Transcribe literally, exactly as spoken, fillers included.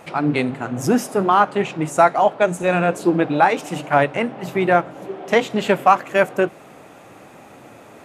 angehen kann. Systematisch, und ich sage auch ganz gerne dazu, mit Leichtigkeit endlich wieder technische Fachkräfte